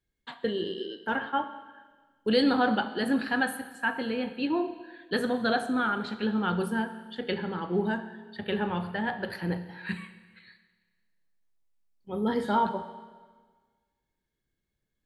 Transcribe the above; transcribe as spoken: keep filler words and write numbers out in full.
تحت الطرحه وليل نهار بقى، لازم خمس ست ساعات اللي هي فيهم لازم افضل اسمع مشاكلها مع جوزها، مشاكلها مع ابوها، مشاكلها مع اختها، بتخنق. والله صعبه.